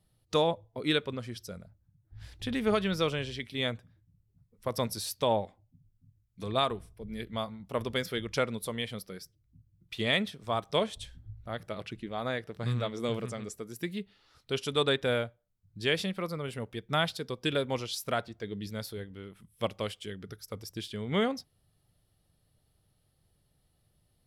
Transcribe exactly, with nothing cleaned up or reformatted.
to, o ile podnosisz cenę. Czyli wychodzimy z założenia, że jeśli klient płacący sto dolarów podnie- ma prawdopodobieństwo jego czernu co miesiąc to jest pięć, wartość, tak, ta oczekiwana, jak to pamiętamy, znowu wracamy do statystyki, to jeszcze dodaj te dziesięć procent, to będziesz miał piętnaście, to tyle możesz stracić tego biznesu jakby w wartości, jakby tak statystycznie ujmując.